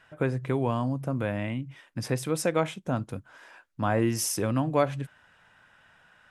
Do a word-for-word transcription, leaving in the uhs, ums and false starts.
Coisa que eu amo também. Não sei se você gosta tanto, mas eu não gosto de